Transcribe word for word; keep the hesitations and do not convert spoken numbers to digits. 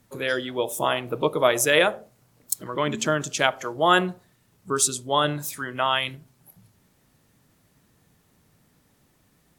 There you will find the book of Isaiah, and we're going to turn to chapter one, verses one through nine.